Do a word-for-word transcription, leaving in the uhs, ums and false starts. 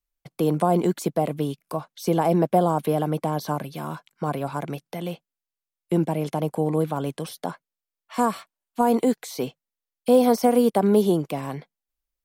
vain yksi per viikko, sillä emme pelaa vielä mitään sarjaa, Marjo harmitteli. Ympäriltäni kuului valitusta. Häh, vain yksi? Eihän se riitä mihinkään.